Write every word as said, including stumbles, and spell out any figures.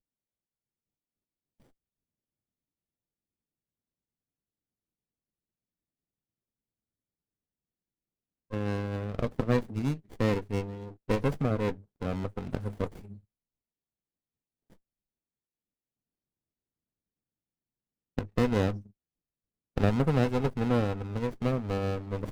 آه، اكتر حاجه دي مش عارف يعني، كنت بسمع راب عامه اخر فتره. طب حلو يا عم. انا عامه عايز اقول لك ان انا لما اجي اسمع ما ما